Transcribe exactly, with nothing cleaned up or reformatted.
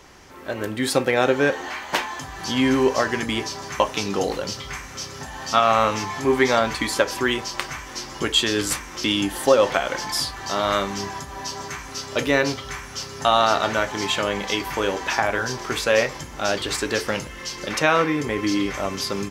and then do something out of it, you are gonna be fucking golden. Um, moving on to step three, which is the flail patterns. Um, again, uh, I'm not gonna be showing a flail pattern per se, uh, just a different mentality, maybe um, some